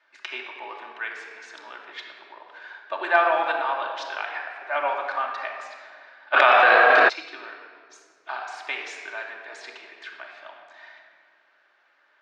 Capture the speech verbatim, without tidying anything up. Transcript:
is capable of embracing a similar vision of the world, but without all the knowledge that I have, without all the context about the particular uh, space that I've investigated through my film.